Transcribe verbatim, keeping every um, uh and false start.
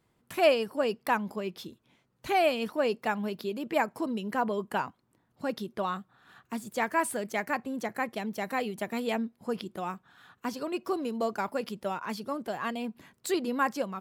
退火降火气，退火降火气，你比较困眠较无够，火气大；也是食较燥、食较甜、食较咸、食较油、食较咸，火气大；也是讲你困眠无够，火气大；也是讲着安尼，水啉啊少嘛，